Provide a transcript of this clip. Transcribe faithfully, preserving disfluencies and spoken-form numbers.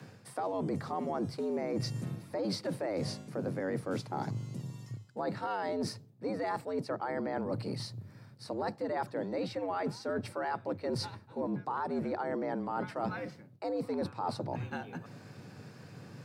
fellow Become One teammates face-to-face for the very first time. Like Heinz, these athletes are Ironman rookies, selected after a nationwide search for applicants who embody the Ironman mantra, anything is possible.